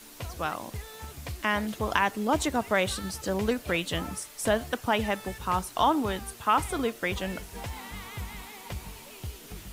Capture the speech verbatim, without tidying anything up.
as well. And we'll add logic operations to the loop regions so that the playhead will pass onwards past the loop region